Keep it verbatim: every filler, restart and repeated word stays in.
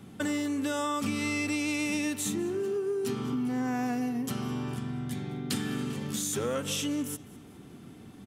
And don't get here tonight, searching for